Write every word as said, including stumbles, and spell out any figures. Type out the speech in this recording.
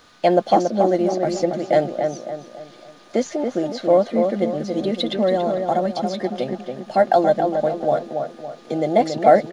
and the possibilities are simply endless. This concludes four oh three Forbidden's video tutorial on AutoIT scripting, part eleven point one. In the next part,